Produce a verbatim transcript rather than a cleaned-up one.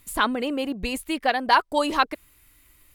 ਸਾਹਮਣੇ ਮੇਰੀ ਬੇਇੱਜ਼ਤੀ ਕਰਨ ਦਾ ਕੋਈ ਹੱਕ